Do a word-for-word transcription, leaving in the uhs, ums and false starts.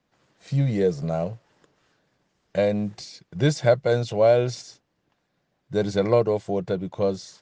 few years now. And this happens whilst there is a lot of water, because